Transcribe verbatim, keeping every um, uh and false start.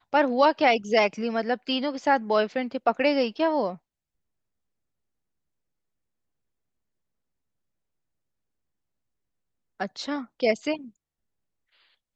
पर हुआ क्या एग्जैक्टली exactly? मतलब तीनों के साथ बॉयफ्रेंड थे, पकड़े गई क्या वो? अच्छा, कैसे?